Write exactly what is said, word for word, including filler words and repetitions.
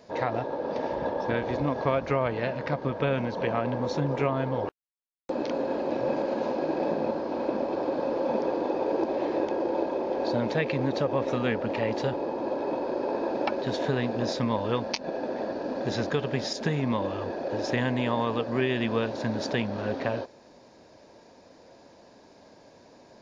colour. So if he's not quite dry yet, a couple of burners behind him will soon dry him off. So I'm taking the top off the lubricator, just filling it with some oil. This has got to be steam oil. It's the only oil that really works in the steam loco.